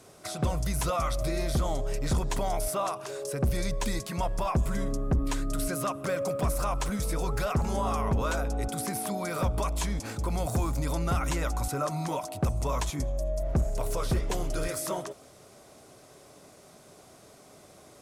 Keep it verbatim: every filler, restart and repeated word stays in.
Dans le visage des gens et je repense à cette vérité qui m'a pas plu. Tous ces appels qu'on passera plus, ces regards noirs, ouais, et tous ces sourires abattus. Comment revenir en arrière quand c'est la mort qui t'a battu? Parfois j'ai honte de rire sans